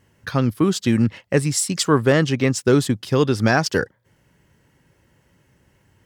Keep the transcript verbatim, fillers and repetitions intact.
kung fu student as he seeks revenge against those who killed his master.